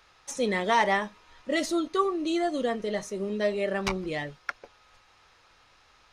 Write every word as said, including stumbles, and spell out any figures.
Sena-Gara resultó hundida durante la Segunda Guerra Mundial.